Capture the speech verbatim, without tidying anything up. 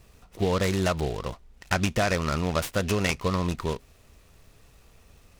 Cuore il lavoro. Abitare una nuova stagione economico